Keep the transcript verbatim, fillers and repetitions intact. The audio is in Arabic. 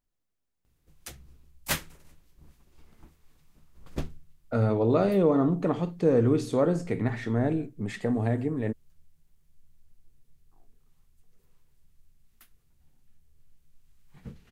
أه والله، وانا ممكن احط لويس سواريز كجناح شمال مش كمهاجم، لان